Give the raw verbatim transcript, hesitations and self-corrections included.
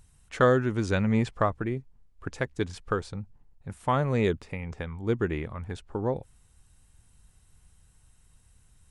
charge of his enemy's property, protected his person, and finally obtained him liberty on his parole.